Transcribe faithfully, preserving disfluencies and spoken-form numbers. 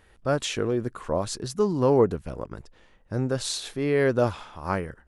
But surely the cross is the lower development, and the sphere the higher.